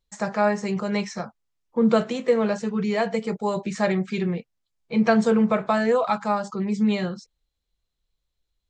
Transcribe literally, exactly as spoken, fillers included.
esta cabeza inconexa. Junto a ti tengo la seguridad de que puedo pisar en firme. En tan solo un parpadeo acabas con mis miedos.